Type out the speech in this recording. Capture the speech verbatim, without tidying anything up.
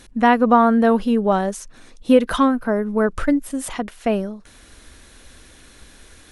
Vagabond though he was, he had conquered where princes had failed.